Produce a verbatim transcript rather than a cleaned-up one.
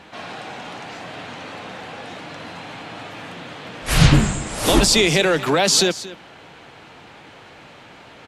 Love to see a hitter aggressive.